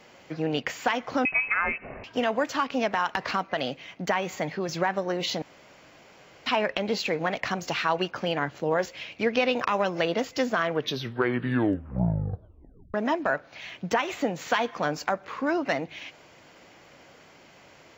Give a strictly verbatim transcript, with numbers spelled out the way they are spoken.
unique cyclone. You know, we're talking about a company, Dyson, who is revolutionizing the entire industry when it comes to how we clean our floors. You're getting our latest design, which is Radio. Remember, Dyson cyclones are proven